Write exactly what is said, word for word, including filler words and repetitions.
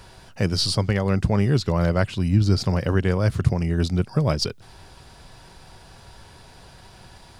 hey, this is something I learned twenty years ago, and I've actually used this in my everyday life for twenty years and didn't realize it.